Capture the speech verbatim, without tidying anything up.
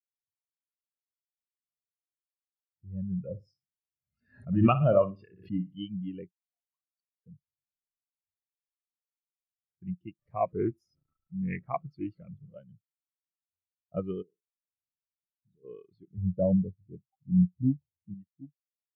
Ja, nur das. Aber die machen halt auch nicht viel gegen die Elektro. Für den Kick Carpels. Nee, Carpels will ich gar nicht mit reinnehmen. Also, es juckt mich nicht darum, dass ich jetzt den Flug, den Flug